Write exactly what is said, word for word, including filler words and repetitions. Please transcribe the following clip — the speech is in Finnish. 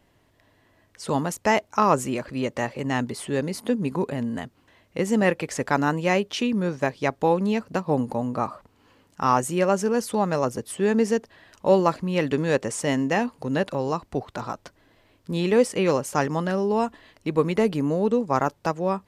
Suomessa Aasiah vietää enemmän syömistä migu ennen. Esimerkiksi kananjäitsi myyvät Japoniah ja Hongkongah. Aasialaisille suomalaiset syömiset ollaan mieldy myötä sendä, kun ne ollaan puhtahat. Niilöis ei ole salmonellua, libo midäkin muudu varattavua